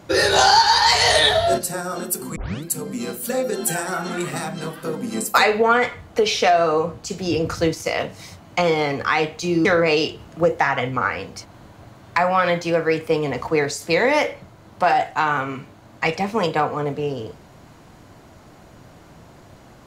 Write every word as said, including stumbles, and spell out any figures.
The town, it's a queertopia flavor town. We have no phobias. I want the show to be inclusive, and I do curate with that in mind. I want to do everything in a queer spirit, but um, I definitely don't want to be